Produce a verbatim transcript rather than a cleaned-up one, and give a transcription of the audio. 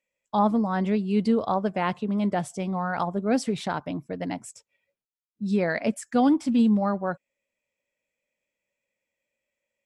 all the laundry, you do all the vacuuming and dusting or all the grocery shopping for the next year. It's going to be more work.